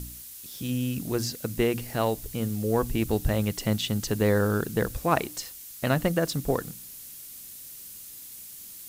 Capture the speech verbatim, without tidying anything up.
he was a big help in more people paying attention to their their plight. And I think that's important.